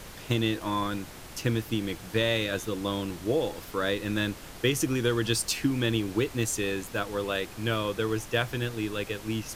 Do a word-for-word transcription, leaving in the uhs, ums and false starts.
pin it on Timothy McVeigh as the lone wolf, right? And then basically there were just too many witnesses that were like, no, there was definitely like at least